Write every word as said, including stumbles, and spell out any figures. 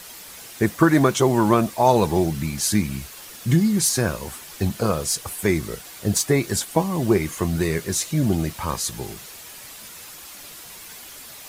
They've pretty much overrun all of old D C. Do yourself and us a favor and stay as far away from there as humanly possible.